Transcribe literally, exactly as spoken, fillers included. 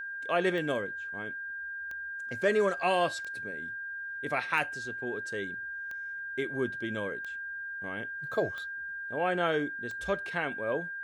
I live in Norwich, right? If anyone asked me if I had to support a team, it would be Norwich, right? Of course. Now I know there's Todd Cantwell,